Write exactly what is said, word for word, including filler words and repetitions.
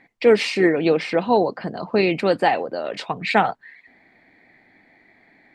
就是有时候我可能会坐在我的床上